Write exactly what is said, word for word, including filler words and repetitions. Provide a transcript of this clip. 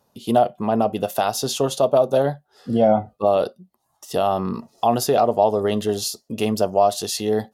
he not might not be the fastest shortstop out there. Yeah. But um, honestly, out of all the Rangers games I've watched this year,